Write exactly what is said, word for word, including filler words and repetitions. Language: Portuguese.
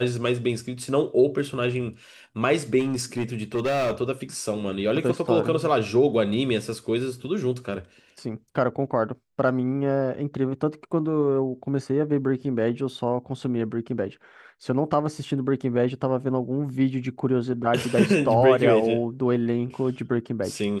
mais bem escritos, se não o personagem mais bem escrito de toda, toda a ficção, mano. E olha Toda que a eu tô história, colocando, sei né? lá, jogo, anime, essas coisas, tudo junto, cara. Sim, cara, eu concordo. Pra mim é incrível. Tanto que quando eu comecei a ver Breaking Bad, eu só consumia Breaking Bad. Se eu não tava assistindo Breaking Bad, eu tava vendo algum vídeo de curiosidade da De Breaking história Bad, né? ou do elenco de Breaking Bad. Sim.